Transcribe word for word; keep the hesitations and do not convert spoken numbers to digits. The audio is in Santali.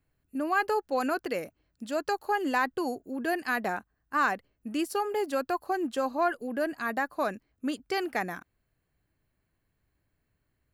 ᱱᱚᱶᱟ ᱫᱚ ᱯᱚᱱᱚᱛ ᱨᱮ ᱡᱚᱛᱚ ᱠᱷᱚᱱ ᱞᱟᱹᱴᱩ ᱩᱰᱟᱹᱱ ᱟᱰᱟ ᱟᱨ ᱫᱤᱥᱚᱢ ᱨᱮ ᱡᱚᱛᱚ ᱠᱷᱚᱱ ᱡᱚᱦᱚᱲ ᱩᱰᱟᱹᱱ ᱟᱰᱟ ᱠᱷᱚᱱ ᱢᱤᱫᱴᱟᱝ ᱠᱟᱱᱟ ᱾